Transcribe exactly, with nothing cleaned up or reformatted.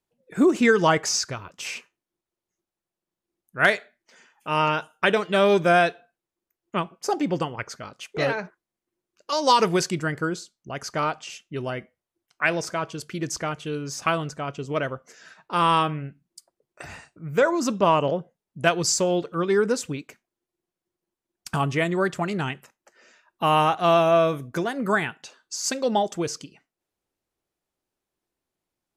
who here likes scotch? Right? Uh, I don't know that, well, some people don't like scotch, but yeah. a lot of whiskey drinkers like scotch. You like Islay scotches, peated scotches, Highland scotches, whatever. Um, there was a bottle that was sold earlier this week on January twenty-ninth uh, of Glen Grant single malt whiskey.